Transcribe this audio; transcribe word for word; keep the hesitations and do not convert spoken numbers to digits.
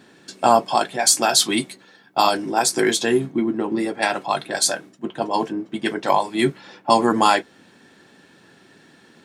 uh, podcast last week. Uh, last Thursday, we would normally have had a podcast that would come out and be given to all of you. However, my